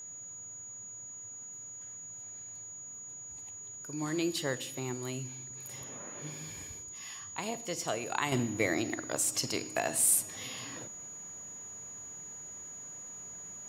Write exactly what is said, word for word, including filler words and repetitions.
Good morning, church family. I have to tell you, I am very nervous to do this.